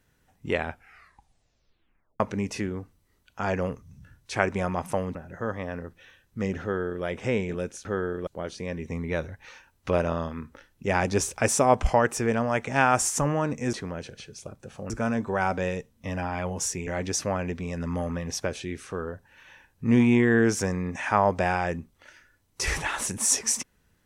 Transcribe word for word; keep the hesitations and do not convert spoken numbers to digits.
Yeah. Company too. I don't try to be on my phone out of her hand or made her like, hey, let's her watch the Andy thing together. But um, yeah, I just I saw parts of it. And I'm like, ah, someone is too much. I should have left the phone. I was gonna grab it and I will see her. I just wanted to be in the moment, especially for New Year's and how bad two thousand sixteen